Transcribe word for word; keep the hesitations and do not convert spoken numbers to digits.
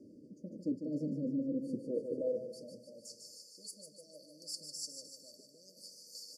Chapter doesn't have negative support for multiple subsets. Just like that, I'm just going to select that.